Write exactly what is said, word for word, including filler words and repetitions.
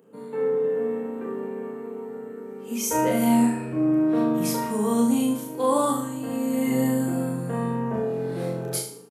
He's there, he's pulling for you.